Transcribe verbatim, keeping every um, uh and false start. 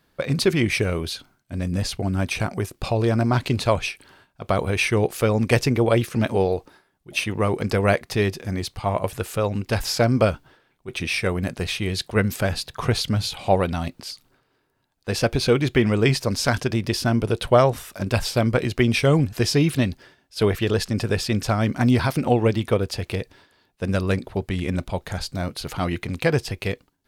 for interview shows. And in this one, I chat with Pollyanna McIntosh about her short film Getting Away From It All, which she wrote and directed and is part of the film Deathcember, which is showing at this year's Grimfest Christmas Horror Nights. This episode is being released on Saturday, December the twelfth, and Deathcember is being shown this evening. So if you're listening to this in time and you haven't already got a ticket, then the link will be in the podcast notes of how you can get a ticket